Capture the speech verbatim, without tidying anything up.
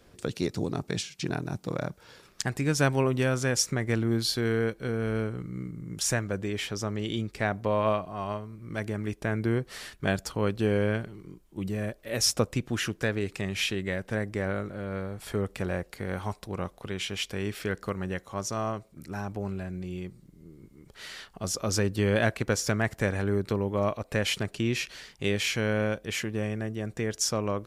vagy két hónap, és csinálnád tovább. Hát igazából ugye az ezt megelőző ö, szenvedés az, ami inkább a, a megemlítendő, mert hogy ö, ugye ezt a típusú tevékenységet reggel ö, fölkelek hat órakor, és este éjfélkor megyek haza, lábon lenni, Az, az egy elképesztően megterhelő dolog a, a testnek is, és, és ugye én egy ilyen térdszalag